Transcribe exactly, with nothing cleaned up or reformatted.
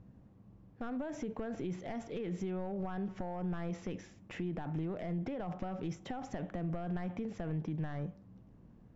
Number sequence is S eight zero one four nine six three W and date of birth is twelve September nineteen seventy-nine.